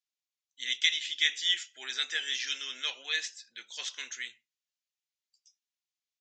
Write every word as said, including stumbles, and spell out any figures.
Il est qualificatif pour les interrégionaux Nord-Ouest de cross-country.